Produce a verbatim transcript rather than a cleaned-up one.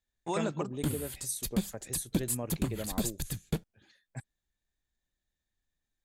بقول كام لك برضه. كوبليه كده تحسه تحفه، تحسه تريد مارك كده معروف.